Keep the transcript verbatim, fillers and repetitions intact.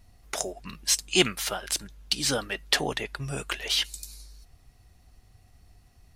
Proben ist ebenfalls mit dieser Methodik möglich.